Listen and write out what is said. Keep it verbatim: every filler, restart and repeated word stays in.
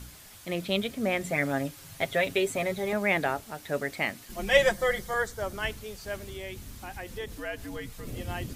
In a change in command ceremony at Joint Base San Antonio-Randolph, October tenth. On May the thirty-first of nineteen seventy-eight, I, I did graduate from the United